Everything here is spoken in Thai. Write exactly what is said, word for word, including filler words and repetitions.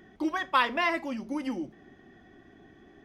กูไม่ไปแม่ให้กูอยู่กูอยู่